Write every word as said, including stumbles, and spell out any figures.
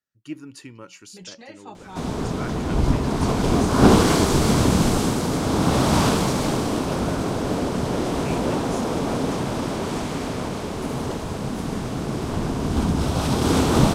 give them too much respect in all that.